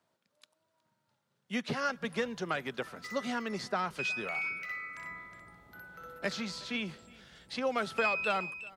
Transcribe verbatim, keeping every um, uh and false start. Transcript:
You can't begin to make a difference. Look how many starfish there are. And she, she, she almost felt um,